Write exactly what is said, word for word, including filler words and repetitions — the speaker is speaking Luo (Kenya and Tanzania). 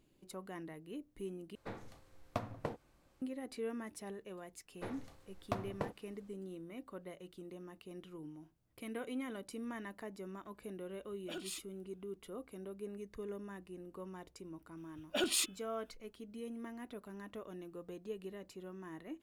ogandagi, pinygi gi ratiro machal e wach kend, e kinde ma kend dhi nyime koda e kinde ma kend rumo. Kendo inyalo tim mana ka joma okendore oyie gi chunygi duto kendo gin gi thuolo ma gin-go mar timo kamano. Joot e kidieny ma ng'ato ka ng'ato onego bedie gi ratiro mare